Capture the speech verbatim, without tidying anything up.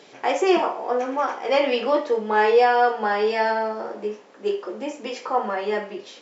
I say !alamak! and then we go to Maya Maya this they this beach called Maya beach